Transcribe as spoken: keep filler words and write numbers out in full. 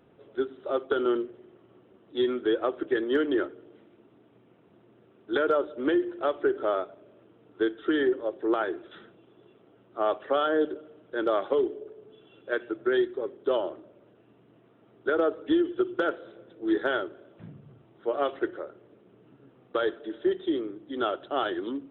this afternoon in the African Union. Let us make Africa the tree of life, our pride and our hope at the break of dawn. Let us give the best we have for Africa by defeating in our time